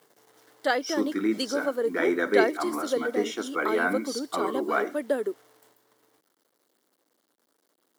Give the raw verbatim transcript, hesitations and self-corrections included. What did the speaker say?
Titanic దిగువ వరకు dive చేసి వెళ్ళడానికి ఆ యువకుడు చాలా భయపడ్డాడు.